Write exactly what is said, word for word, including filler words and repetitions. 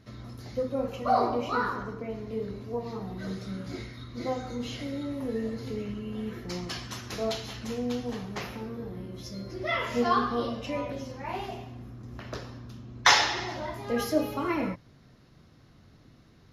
The broken edition for the brand new one. Buckle two, three, four, buck one, five, six. They're shocking tricks, right? They're still fire.